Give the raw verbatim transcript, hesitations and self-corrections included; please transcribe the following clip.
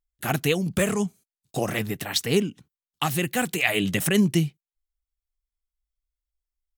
Acercarte a un perro, correr detrás de él, acercarte a él de frente.